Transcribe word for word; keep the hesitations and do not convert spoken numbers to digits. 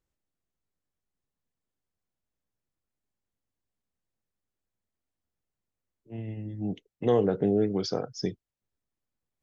Mm, no, la tengo deshuesada, sí.